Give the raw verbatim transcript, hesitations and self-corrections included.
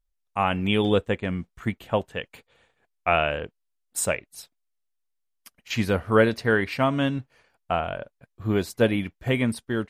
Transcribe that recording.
on Neolithic and pre-Celtic uh, sites. She's a hereditary shaman uh, who has studied pagan spirit